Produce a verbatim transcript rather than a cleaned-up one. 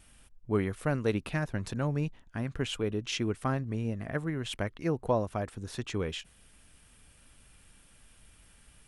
Were your friend Lady Catherine to know me, I am persuaded she would find me in every respect ill qualified for the situation.